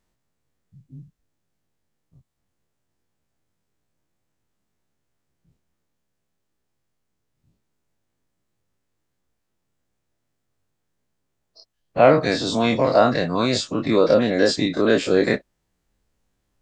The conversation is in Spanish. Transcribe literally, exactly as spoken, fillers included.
Claro que eso es muy importante, ¿no? Y es cultivo también el espíritu, el hecho de que